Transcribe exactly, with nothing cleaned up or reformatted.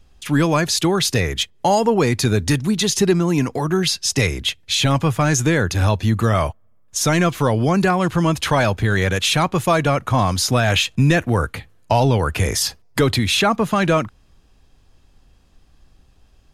real-life store stage, all the way to the did we just hit a million orders stage. Shopify's there to help you grow. Sign up for a one dollar per month trial period at shopify.com slash network, all lowercase. Go to shopify dot com.